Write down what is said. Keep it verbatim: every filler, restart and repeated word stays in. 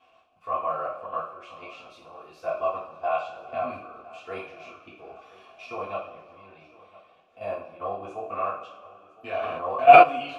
from our uh, from our First Nations, you know, is that love and compassion that we have mm-hmm. for strangers or people showing up in your community, and you know, with open arms. Yeah, you know, out of the East